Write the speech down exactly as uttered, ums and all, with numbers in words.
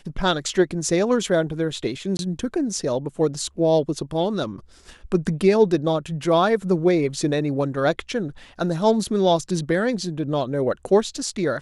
The panic-stricken sailors ran to their stations and took in sail before the squall was upon them. But the gale did not drive the waves in any one direction, and the helmsman lost his bearings and did not know what course to steer.